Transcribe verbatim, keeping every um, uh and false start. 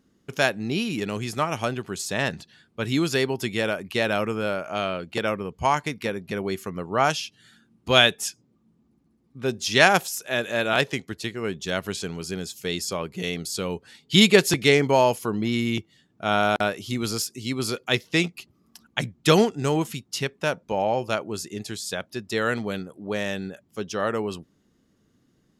with that knee, you know, he's not a hundred percent, but he was able to get uh, get out of the uh, get out of the pocket, get get away from the rush. But the Jeffs, and, and I think particularly Jefferson, was in his face all game, so he gets a game ball for me. Uh, he was a, he was a, I think I don't know if he tipped that ball that was intercepted, Darren, when when Fajardo was